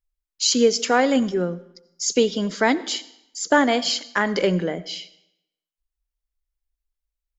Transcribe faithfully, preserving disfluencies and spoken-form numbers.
She is trilingual, speaking French, Spanish and English.